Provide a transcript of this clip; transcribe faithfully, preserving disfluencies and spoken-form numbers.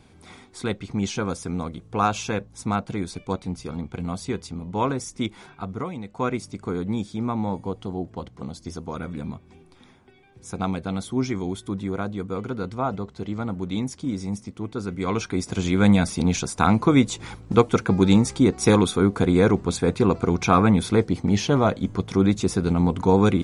Slepih miševa se mnogi plaše, smatraju se potencijalnim prenosiocima bolesti, a brojne koristi koje od njih imamo gotovo u potpunosti zaboravljamo. Sa nama je danas uživo u studiju Radio Beograda dva doktor Ivana Budinski iz Instituta za biološka istraživanja Siniša Stanković. Doktorka Budinski je celu svoju karijeru posvetila proučavanju slepih miševa i potrudit će se da nam odgovori